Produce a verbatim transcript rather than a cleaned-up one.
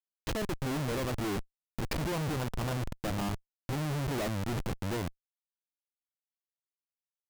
시간이 좋은 여러 가지 주도 환경을 가만히 있다가 좋은 선수가 있는데